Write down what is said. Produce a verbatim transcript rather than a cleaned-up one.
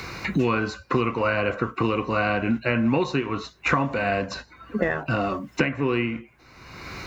was political ad after political ad, and, and mostly it was Trump ads. Yeah. Um, thankfully,